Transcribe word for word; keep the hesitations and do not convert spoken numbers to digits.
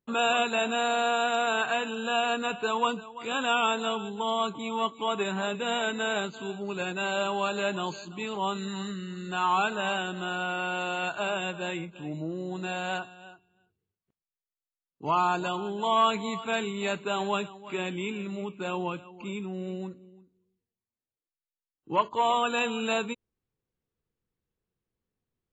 ما لنا ألا نتوكل على الله وقد هدانا سبلنا ولنصبرن على ما آذيتمونا وعلى الله فليتوكل المتوكلون وقال الذي